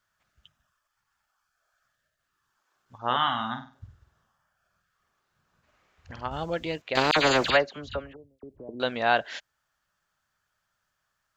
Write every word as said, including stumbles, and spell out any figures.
हाँ हाँ, बट यार क्या कर सकते हो भाई, तुम समझो मेरी प्रॉब्लम यार।